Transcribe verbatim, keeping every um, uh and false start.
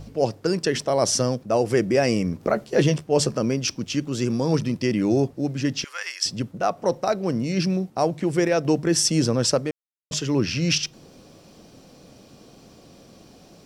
Importante a instalação da U V B A M, para que a gente possa também discutir com os irmãos do interior. O objetivo é esse, de dar protagonismo ao que o vereador precisa. Nós sabemos nossas logísticas,